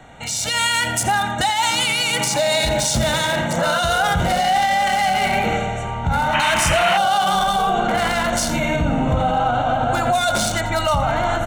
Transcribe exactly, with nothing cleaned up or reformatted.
Gentle days and gentle days, I told that you are. We worship you, Lord.